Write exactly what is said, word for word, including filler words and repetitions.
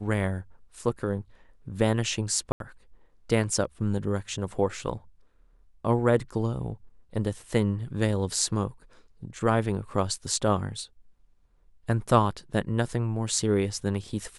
rare, flickering, vanishing spark dance up from the direction of Horschel. A red glow and a thin veil of smoke driving across the stars, and thought that nothing more serious than a Heath